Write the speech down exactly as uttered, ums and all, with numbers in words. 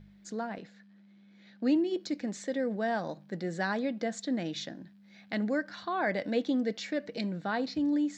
life. We need to consider well the desired destination and work hard at making the trip invitingly